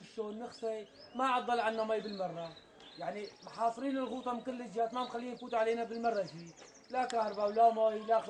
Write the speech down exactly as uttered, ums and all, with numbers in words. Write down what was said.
شلون نخفي ما عاد ضل عنا مي بالمره، يعني محاصرين الغوطه من كل الجهات ما مخليين يفوتوا علينا بالمره شيء، لا كهرباء ولا مي لا